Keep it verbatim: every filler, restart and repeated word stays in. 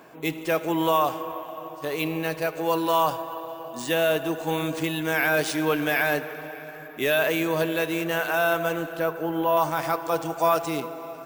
اتقوا الله، فإن تقوى الله زادكم في المعاش والمعاد. يا أيها الذين آمنوا اتقوا الله حق تقاته